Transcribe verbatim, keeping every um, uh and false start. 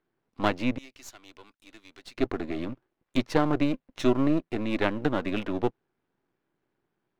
മജീദിയയ്ക്ക് സമീപം ഇത് വിഭജിക്കപ്പെടുകയും ഇച്ഛാമതി, ചുർണി എന്നീ രണ്ട് നദികൾ രൂപ